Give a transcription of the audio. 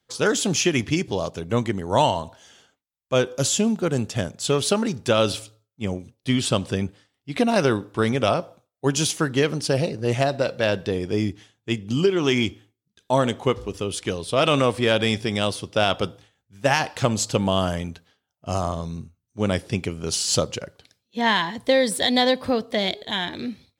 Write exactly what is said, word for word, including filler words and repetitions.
There's some shitty people out there, don't get me wrong, but assume good intent. So if somebody does, you know, do something, you can either bring it up or just forgive and say, hey, they had that bad day. They they literally aren't equipped with those skills. So I don't know if you had anything else with that, but that comes to mind um, when I think of this subject. Yeah, there's another quote that um,